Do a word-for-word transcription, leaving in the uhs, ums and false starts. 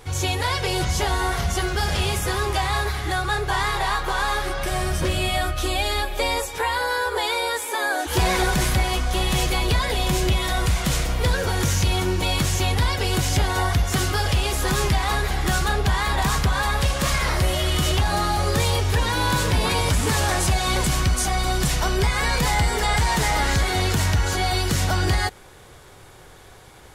신을 비춰 전부 이 순간 너만 바라봐 We'll keep this promise again 새끼가 열리면 눈부신 빛이 날 비춰 전부 이 순간 너만 바라봐 We only promise again Change oh na na na na Change change oh na